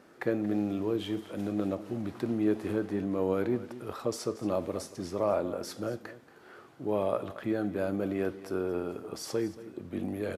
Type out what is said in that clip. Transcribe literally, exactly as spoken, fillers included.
كان من الواجب أننا نقوم بتنمية هذه الموارد خاصة عبر استزراع الأسماك والقيام بعملية الصيد بالمياه